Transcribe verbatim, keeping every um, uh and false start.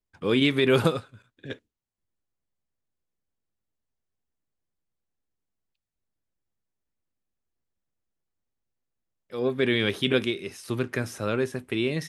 Oye, pero oh, pero me imagino que es súper cansador esa experiencia.